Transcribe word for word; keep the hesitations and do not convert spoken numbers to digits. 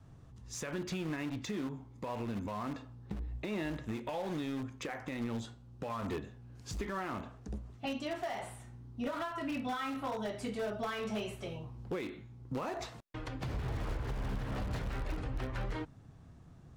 seventeen ninety-two Bottled in Bond, and the all-new Jack Daniel's Bonded. Stick around. Hey Doofus, you don't have to be blindfolded to do a blind tasting. Wait, what?